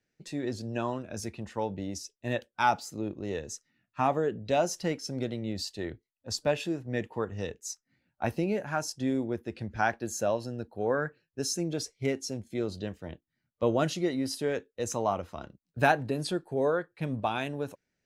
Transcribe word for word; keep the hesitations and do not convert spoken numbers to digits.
two is known as a control beast, and it absolutely is. However, it does take some getting used to, especially with mid-court hits. I think it has to do with the compacted cells in the core. This thing just hits and feels different. But once you get used to it, it's a lot of fun. That denser core combined with